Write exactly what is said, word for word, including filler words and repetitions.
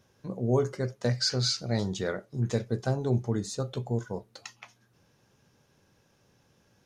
Walker Texas Ranger, interpretando un poliziotto corrotto.